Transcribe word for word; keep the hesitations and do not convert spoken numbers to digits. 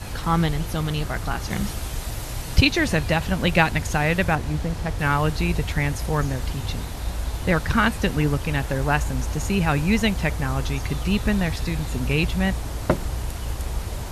common in so many of our classrooms. Teachers have definitely gotten excited about using technology to transform their teaching. They are constantly looking at their lessons to see how using technology could deepen their students' engagement